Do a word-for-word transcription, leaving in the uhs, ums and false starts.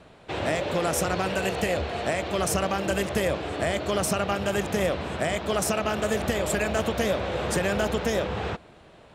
Ecco la sarabanda del Teo, ecco la sarabanda del Teo, ecco la sarabanda del Teo, ecco la sarabanda del Teo, se n'è andato Teo, se n'è andato Teo.